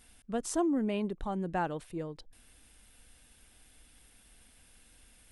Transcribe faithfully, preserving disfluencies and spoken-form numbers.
but some remained upon the battlefield.